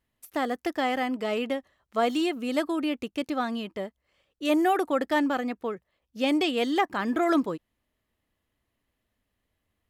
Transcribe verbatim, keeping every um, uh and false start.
സ്ഥലത്ത് കയറാൻ ഗൈഡ് വലിയ വില കൂടിയ ടിക്കറ്റ് വാങ്ങിയിട്ട് എന്നോട് കൊടുക്കാൻ പറഞ്ഞപ്പോൾ എൻറെ എല്ലാ കണ്ട്രോളും പോയി.